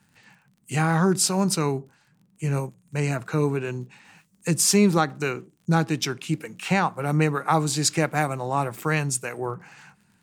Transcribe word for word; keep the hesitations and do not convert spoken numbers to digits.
yeah, I heard so-and-so, you know, may have COVID. And it seems like the, not that you're keeping count, but I remember I was just kept having a lot of friends that were